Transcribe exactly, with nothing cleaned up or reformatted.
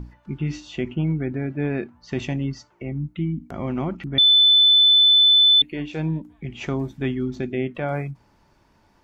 it is checking whether the session is empty or not. When application, it shows the user data